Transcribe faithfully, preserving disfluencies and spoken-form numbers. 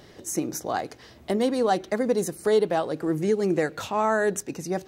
it seems like. And maybe like everybody's afraid about like revealing their cards because you have